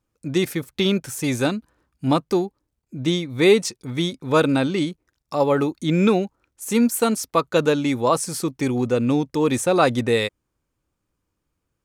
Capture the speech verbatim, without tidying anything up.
The fifteenth season ಮತ್ತು the wage V ವರ್ನಲ್ಲಿ ಅವಳು ಇನ್ನೂ ಸಿಂಪ್ಸನ್ಸ್ ಪಕ್ಕದಲ್ಲಿ ವಾಸಿಸುತ್ತಿರುವುದನ್ನು ತೋರಿಸಲಾಗಿದೆ.